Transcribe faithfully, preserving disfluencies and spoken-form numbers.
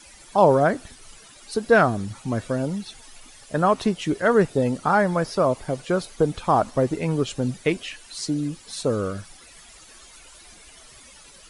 All right, sit down, my friends, and I'll teach you everything I myself have just been taught by the Englishman H C Sir.